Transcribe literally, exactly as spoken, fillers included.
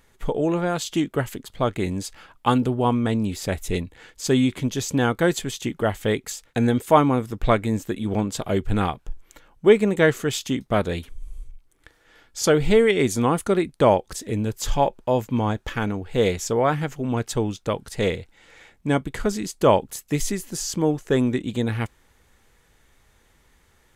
put all of our Astute Graphics plugins under one menu setting. So you can just now go to Astute Graphics and then find one of the plugins that you want to open up. We're going to go for Astute Buddy. So here it is, and I've got it docked in the top of my panel here. So I have all my tools docked here. Now because it's docked, this is the small thing that you're going to have.